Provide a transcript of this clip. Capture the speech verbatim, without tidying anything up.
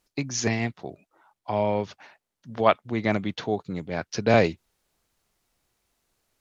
example of what we're going to be talking about today.